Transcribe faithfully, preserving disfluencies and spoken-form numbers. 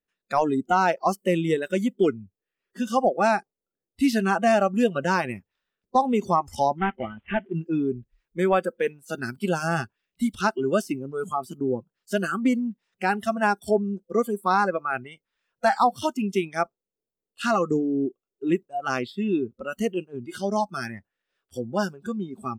เกาหลีใต้ออสเตรเลียแล้วก็ญี่ปุ่นคือเขาบอกว่าที่ชนะได้รับเลือกมาได้เนี่ยต้องมีความพร้อมมากกว่าชาติอื่นๆไม่ว่าจะเป็นสนามกีฬาที่พักหรือว่าสิ่งอำนวยความสะดวกสนามบินการคมนาคมรถไฟฟ้าอะไรประมาณนี้แต่เอาเข้าจริงๆครับถ้าเราดูลิสต์รายชื่อประเทศอื่นๆที่เข้ารอบมาเนี่ยผมว่ามันก็มีความ